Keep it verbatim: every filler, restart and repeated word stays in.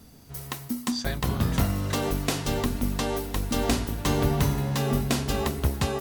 Sample and track.